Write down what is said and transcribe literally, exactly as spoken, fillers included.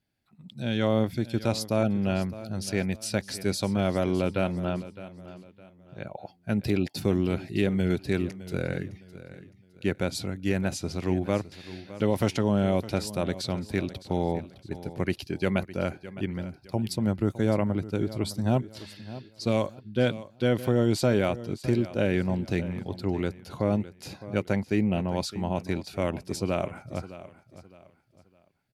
Jag fick ju testa en, en C nitahundrasextio som är väl den ja, en tiltfull E M U tilt G P S, G N S S-rover. Det var första gången jag testade liksom tilt på lite på riktigt. Jag mätte in min tomt som jag brukar göra med lite utrustning här. Så det, det får jag ju säga att tilt är ju någonting otroligt skönt. Jag tänkte innan, och vad ska man ha tilt för lite sådär.